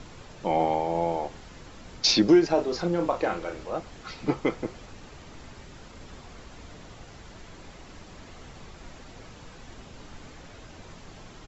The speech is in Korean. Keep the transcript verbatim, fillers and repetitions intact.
어, 집을 사도 삼 년밖에 안 가는 거야?